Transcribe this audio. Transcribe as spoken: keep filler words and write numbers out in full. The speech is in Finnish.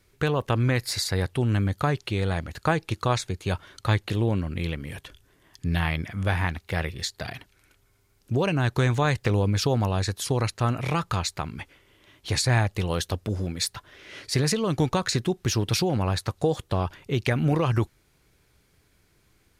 pelota metsissä ja tunnemme kaikki eläimet, kaikki kasvit ja kaikki luonnon ilmiöt, näin vähän kärjistäen. Vuoden aikojen vaihtelua me suomalaiset suorastaan rakastamme ja säätiloista puhumista, sillä silloin kun kaksi tuppisuuta suomalaista kohtaa eikä murahdu